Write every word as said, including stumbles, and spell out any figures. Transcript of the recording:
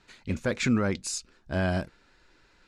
infection rates, uh,